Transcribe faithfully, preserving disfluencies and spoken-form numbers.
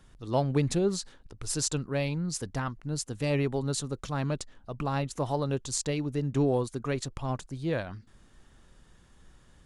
The long winters, the persistent rains, the dampness, the variableness of the climate obliged the Hollander to stay within doors the greater part of the year.